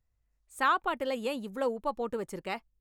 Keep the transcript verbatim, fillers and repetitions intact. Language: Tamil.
சாப்பாட்டுல ஏன் இவ்ளோ உப்ப போட்டு வச்சிருக்க?